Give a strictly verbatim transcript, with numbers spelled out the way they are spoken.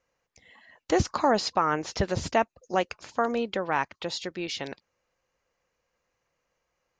This corresponds to the step-like Fermi-Dirac distribution.